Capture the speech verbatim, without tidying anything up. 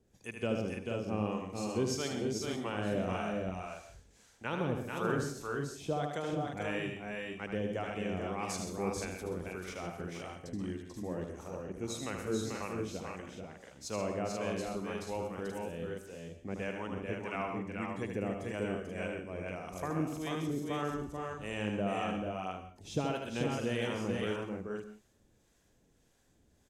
It doesn't. It doesn't. Um, um, this thing, this thing, my, my, uh, not my not first, first shotgun. shotgun. I, I, my dad got me a Ross four ten for my first shotgun, like two years before I got home. But this was my first hunter shotgun. So I got this for my twelfth birthday. My dad went and picked it out. We picked it out together at like a farm and fleet farm, and uh, shot it the next day on my birthday.